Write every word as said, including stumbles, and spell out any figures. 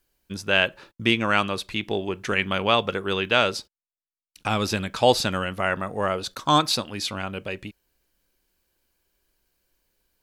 that being around those people would drain my well, but it really does. I was in a call center environment where I was constantly surrounded by people.